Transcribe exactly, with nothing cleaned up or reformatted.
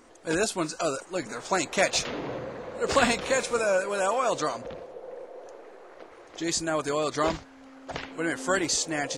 And this one's oh look, they're playing catch. They're playing catch with a with an oil drum. Jason now with the oil drum. Wait a minute, Freddy's snatching.